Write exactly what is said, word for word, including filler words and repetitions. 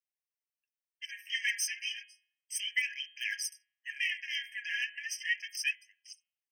with a few exceptions, Seagal was blessed and later after the administrative sentence.